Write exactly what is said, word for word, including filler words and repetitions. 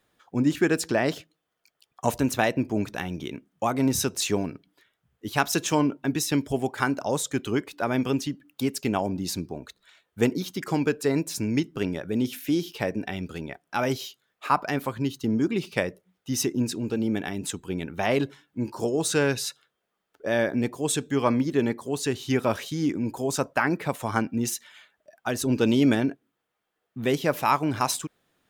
Und ich würde jetzt gleich auf den zweiten Punkt eingehen, Organisation. Ich habe es jetzt schon ein bisschen provokant ausgedrückt, aber im Prinzip geht es genau um diesen Punkt. Wenn ich die Kompetenzen mitbringe, wenn ich Fähigkeiten einbringe, aber ich habe einfach nicht die Möglichkeit, diese ins Unternehmen einzubringen, weil ein großes, äh, eine große Pyramide, eine große Hierarchie, ein großer Danker vorhanden ist als Unternehmen. Welche Erfahrung hast du